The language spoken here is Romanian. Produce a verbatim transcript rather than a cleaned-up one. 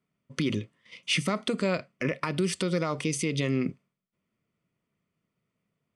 copil. Și faptul că aduci totul la o chestie gen